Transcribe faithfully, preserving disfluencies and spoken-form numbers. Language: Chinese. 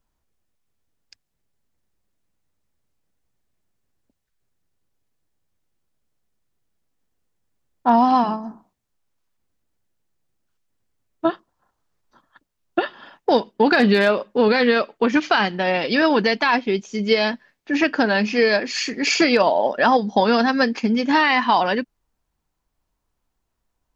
啊，我我感觉我感觉我是反的诶，因为我在大学期间，就是可能是室室友，然后我朋友他们成绩太好了，就